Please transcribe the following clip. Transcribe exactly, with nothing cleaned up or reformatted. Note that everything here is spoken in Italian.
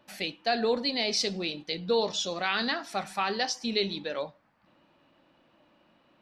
Fetta l'ordine è il seguente: dorso, rana, farfalla, stile libero.